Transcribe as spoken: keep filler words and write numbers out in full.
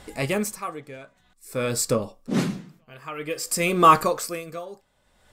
Against Harrogate, first up. And Harrogate's team, Mark Oxley in goal.